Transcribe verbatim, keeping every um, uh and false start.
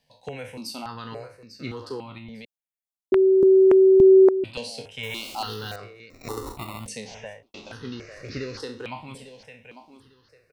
come funzionavano come funzionavano i motori piuttosto che al senso. Quindi mi chiedevo sempre, ma come chiedevo sempre, ma come chiedevo sempre